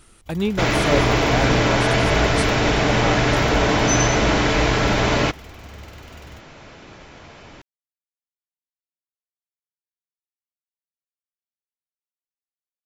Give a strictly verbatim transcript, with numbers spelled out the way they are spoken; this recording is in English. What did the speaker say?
I need not say